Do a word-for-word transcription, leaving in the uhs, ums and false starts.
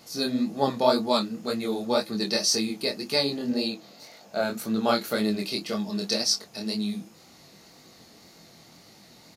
them one by one when you're working with the desk. So you get the gain and the um, from the microphone and the kick drum on the desk, and then you